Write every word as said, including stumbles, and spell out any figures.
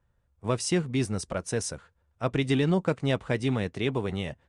во всех бизнес-процессах определено как необходимое требование